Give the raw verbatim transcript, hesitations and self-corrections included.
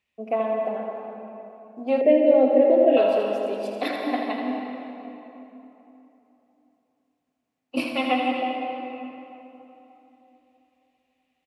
Me encanta. Yo tengo creo que Lilo y Stitch.